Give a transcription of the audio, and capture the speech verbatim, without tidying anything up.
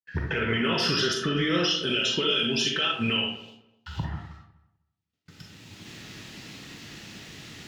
Terminó sus estudios en la Escuela de Música No.